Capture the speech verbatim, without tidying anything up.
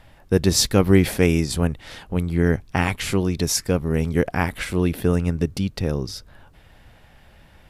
the discovery phase, when when you're actually discovering, you're actually filling in the details.